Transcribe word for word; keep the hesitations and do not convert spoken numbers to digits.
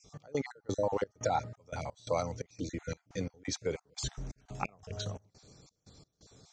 I think Erica's all the way at the top of the house, so I don't think she's even in the least bit at risk. I don't think so.